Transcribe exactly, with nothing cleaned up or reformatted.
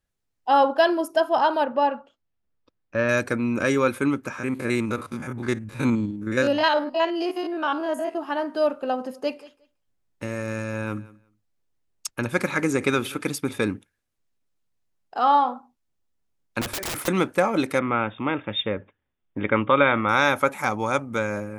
اه، وكان مصطفى قمر برضو. آه كان ايوه الفيلم بتاع حريم كريم ده كنت بحبه جدا بجد. لا، وكان ليه فيلم مع منى زكي وحنان ترك لو تفتكر. آه انا فاكر حاجه زي كده، مش فاكر اسم الفيلم. اه. انا فاكر الفيلم بتاعه اللي كان مع سمية الخشاب، اللي كان طالع معاه فتحي ابو وهاب.